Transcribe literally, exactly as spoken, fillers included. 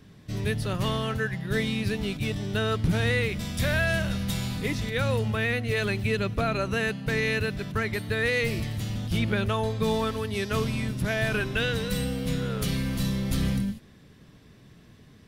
It's a hundred degrees and you're getting up, hey, tough. It's your old man yelling, get up out of that bed at the break of day. Keeping on going when you know you've had enough.